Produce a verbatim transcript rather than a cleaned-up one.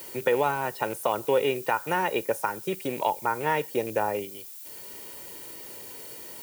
ไปว่าฉันสอนตัวเองจากหน้าเอกสารที่พิมพ์ออกมาง่ายเพียงใด